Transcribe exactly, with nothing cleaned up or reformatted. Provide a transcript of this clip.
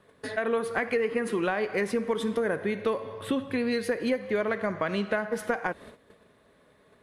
Carlos a que dejen su like, es cien por ciento gratuito, suscribirse y activar la campanita. Esta